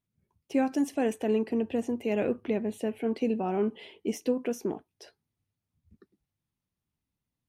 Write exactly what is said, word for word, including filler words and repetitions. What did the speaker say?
Teaterns föreställning kunde presentera upplevelser från tillvaron i stort och smått.